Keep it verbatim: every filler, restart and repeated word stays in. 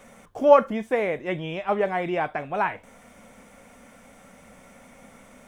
โคตรพิเศษอย่างนี้เอายังไงดีอะแต่งเมื่อไหร่